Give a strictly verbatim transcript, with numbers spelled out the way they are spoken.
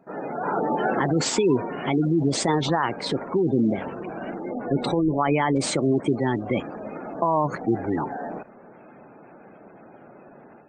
Adossé à l'église de Saint-Jacques sur Coudenberg, le trône royal est surmonté d'un dais, or et blanc.